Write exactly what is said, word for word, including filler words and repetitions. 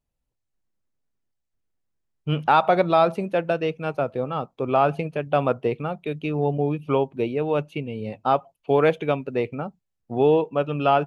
हम्म, आप अगर लाल सिंह चड्ढा देखना चाहते हो ना तो लाल सिंह चड्ढा मत देखना, क्योंकि वो मूवी फ्लॉप गई है, वो अच्छी नहीं है। आप फॉरेस्ट गंप देखना। वो मतलब लाल